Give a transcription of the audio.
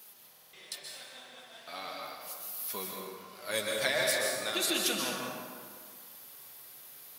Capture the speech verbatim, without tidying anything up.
Uh, for in the past? Just in general.